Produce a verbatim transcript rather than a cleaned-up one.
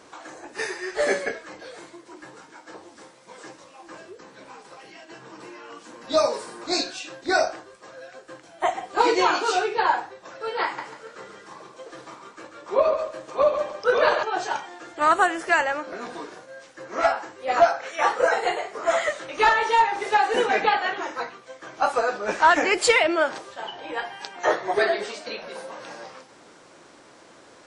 Jo, idź, jo! Kiedy idź? No, fare il scala, ma... Ja, ja, ja. Gara, gara, pisate, non è gata, non è gata. A fare. A decem. Ma fai che ci strippi.